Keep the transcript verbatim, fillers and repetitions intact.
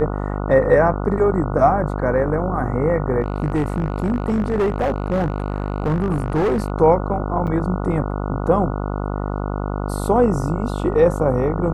É, é a prioridade, cara, ela é uma regra que define quem tem direito ao ponto, quando os dois tocam ao mesmo tempo. Então, só existe essa regra